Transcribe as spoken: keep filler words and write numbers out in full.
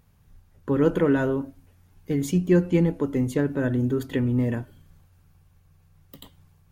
Por otro lado, el sitio tiene potencial para la industria minera.